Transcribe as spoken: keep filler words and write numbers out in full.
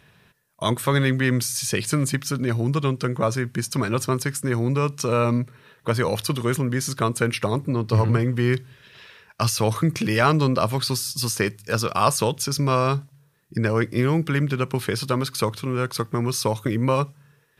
angefangen irgendwie im sechzehnten, siebzehnten Jahrhundert und dann quasi bis zum einundzwanzigsten Jahrhundert ähm, quasi aufzudröseln, wie ist das Ganze entstanden. Und da mhm. haben wir irgendwie auch Sachen gelernt und einfach so, so Set, also ein Satz ist mir in Erinnerung geblieben, der der Professor damals gesagt hat, und er hat gesagt, man muss Sachen immer